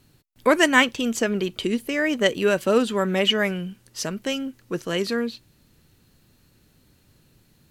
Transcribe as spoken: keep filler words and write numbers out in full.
Or the nineteen seventy-two theory that U F Os were measuring something with lasers?